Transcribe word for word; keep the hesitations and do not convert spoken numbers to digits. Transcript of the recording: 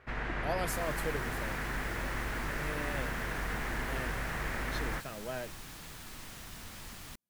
All I saw on Twitter was like, man, man, that shit was kind of whack.